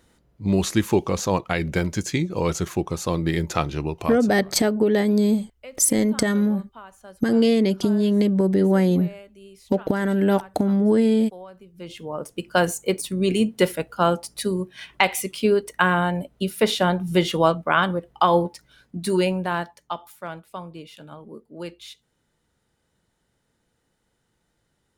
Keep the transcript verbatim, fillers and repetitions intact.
mostly focus on identity, or is it focus on the intangible parts? Robert Chagulanyi sentamu mangene kinyingne Bobi Wine okwano lokumwe for the visuals, because it's really difficult to execute an efficient visual brand without doing that upfront foundational work, which